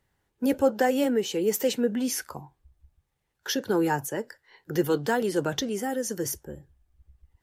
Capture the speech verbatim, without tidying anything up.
Nie poddajemy się, jesteśmy blisko! Krzyknął Jacek, gdy w oddali zobaczyli zarys wyspy.